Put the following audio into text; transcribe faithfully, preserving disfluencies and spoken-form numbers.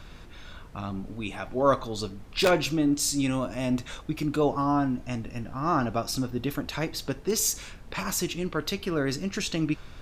Um, we have oracles of judgments, you know, and we can go on and, and on about some of the different types. But this passage in particular is interesting because